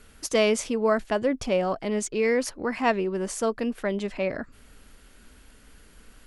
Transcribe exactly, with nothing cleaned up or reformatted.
These days he wore a feathered tail, and his ears were heavy with a silken fringe of hair.